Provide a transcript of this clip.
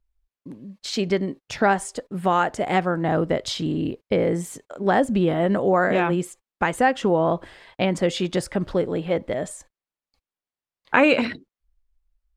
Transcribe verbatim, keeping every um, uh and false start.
she didn't trust Vought to ever know that she is lesbian or yeah. at least bisexual. And so she just completely hid this. I,